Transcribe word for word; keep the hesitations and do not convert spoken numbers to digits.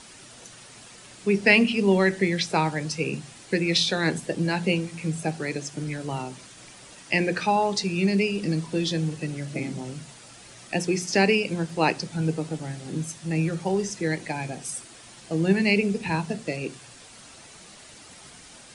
We thank you, Lord, for your sovereignty, for the assurance that nothing can separate us from your love, and the call to unity and inclusion within your family. As we study and reflect upon the book of Romans, may your Holy Spirit guide us, illuminating the path of faith